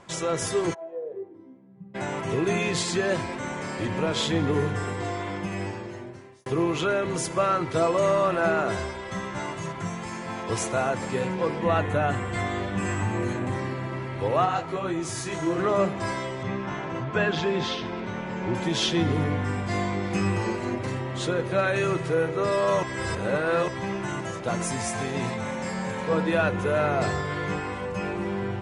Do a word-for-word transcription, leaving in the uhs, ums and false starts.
Sasuke, lišće i prašinu, stružem s pantalona, ostatke od blata, polako i sigurno bežiš u tišinu. Čekaju te dole taksisti kod jata,